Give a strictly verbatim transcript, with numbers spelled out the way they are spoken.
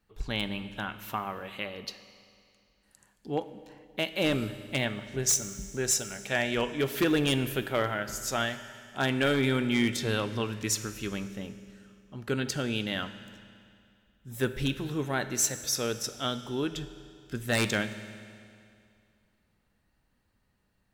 planning that far ahead. Well, M, M, listen, listen, okay? You're you're filling in for co-hosts. I, I know you're new to a lot of this reviewing thing. I'm going to tell you now. The people who write these episodes are good, but they don't